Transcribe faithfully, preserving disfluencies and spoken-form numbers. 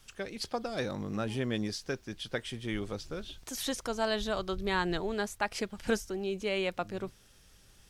I spadają na ziemię niestety. Czy tak się dzieje u was też? To wszystko zależy od odmiany. U nas tak się po prostu nie dzieje. Papierów